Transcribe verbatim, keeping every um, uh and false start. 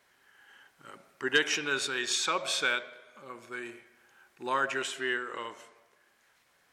Uh, prediction is a subset of the larger sphere of